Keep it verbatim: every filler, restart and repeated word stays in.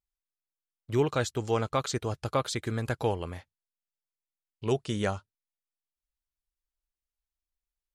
Julkaistu vuonna kaksituhattakaksikymmentäkolme. Lukija